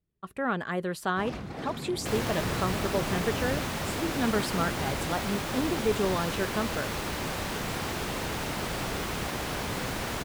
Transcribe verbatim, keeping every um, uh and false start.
Softer on either side helps you sleep at a comfortable temperature. Sleep Number smart beds let you individualize your comfort.